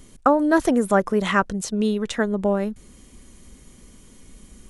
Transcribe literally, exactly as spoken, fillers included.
"Oh, nothing is likely to happen to me," returned the boy.